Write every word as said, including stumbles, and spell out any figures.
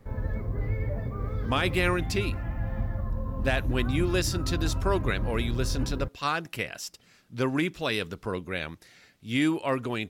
My guarantee that when you listen to this program or you listen to the podcast, the replay of the program, you are going